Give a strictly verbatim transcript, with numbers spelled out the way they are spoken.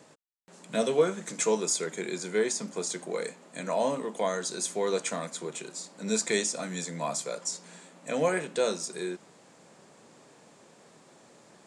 Now the way we control this circuit is a very simplistic way, and all it requires is four electronic switches. In this case, I'm using MOSFETs. And what it does is